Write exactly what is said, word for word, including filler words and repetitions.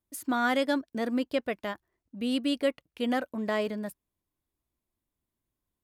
സ്മാരകം നിർമ്മിക്കപ്പെട്ട ബീബീഗഢ് കിണർ ഉണ്ടായിരുന്ന